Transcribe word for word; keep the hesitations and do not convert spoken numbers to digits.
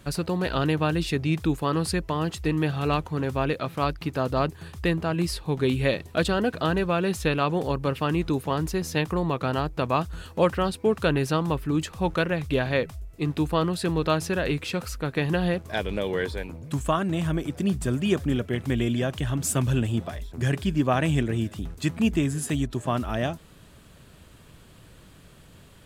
रियासतों में आने वाले शदीद तूफानों से पाँच दिन में हलाक होने वाले अफराद की तादाद तैंतालीस हो गई है। अचानक आने वाले सैलाबों और बर्फानी तूफान से सैकड़ों मकानात तबाह और ट्रांसपोर्ट का निज़ाम मफलूज होकर रह गया है। इन तूफानों से मुतासिरा एक शख्स का कहना है, तूफान ने हमें इतनी जल्दी अपनी लपेट में ले लिया कि हम संभल नहीं पाए। घर की दीवारें हिल रही थीं। जितनी तेजी से ये तूफान आया